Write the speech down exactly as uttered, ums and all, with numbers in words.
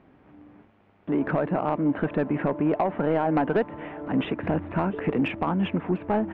Heute Abend trifft der B V B auf Real Madrid. Ein Schicksalstag für den spanischen Fußball.